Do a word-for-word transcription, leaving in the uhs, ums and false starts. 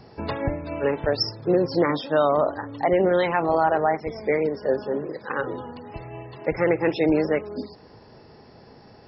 When I first moved to Nashville, I didn't really have a lot of life experiences, and um, the kind of country music